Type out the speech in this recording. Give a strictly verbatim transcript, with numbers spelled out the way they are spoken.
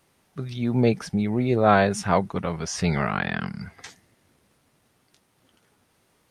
But you makes me realize how good of a singer I am.